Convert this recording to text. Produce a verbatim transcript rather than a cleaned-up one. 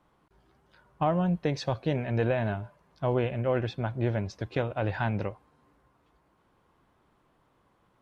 Armand takes Joaquin and Elena away and orders McGivens to kill Alejandro.